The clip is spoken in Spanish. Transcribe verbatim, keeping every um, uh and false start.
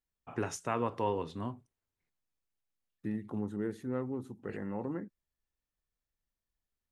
aplastado a todos, ¿no? Sí, como si hubiera sido algo súper enorme.